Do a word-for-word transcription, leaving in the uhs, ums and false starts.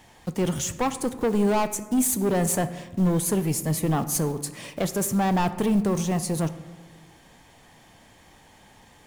ter resposta de qualidade e segurança no Serviço Nacional de Saúde. Esta semana há trinta urgências